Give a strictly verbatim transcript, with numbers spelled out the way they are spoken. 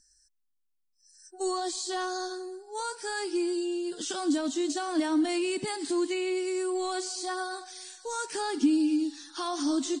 我想我可以用双脚去丈量每一片土地，我想我可以好好去